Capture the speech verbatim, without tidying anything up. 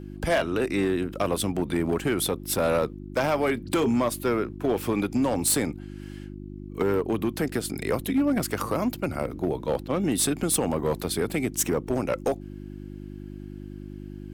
Pell i alla som bodde i vårt hus att så här, det här var det dummaste påfundet någonsin. Och då tänkte jag, jag tycker det var ganska skönt med den här gågatan. Det var mysigt med en sommargata, så jag tänker inte skriva på den där. Och